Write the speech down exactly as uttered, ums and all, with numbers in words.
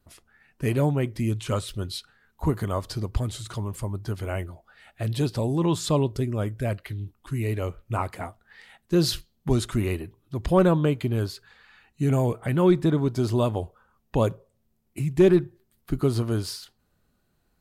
They don't make the adjustments quick enough to the punches coming from a different angle. And just a little subtle thing like that can create a knockout. This was created. The point I'm making is, you know, I know he did it with this level, but he did it because of his